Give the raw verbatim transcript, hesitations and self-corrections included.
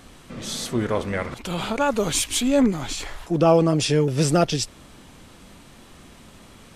swój rozmiar. To radość, przyjemność. Udało nam się wyznaczyć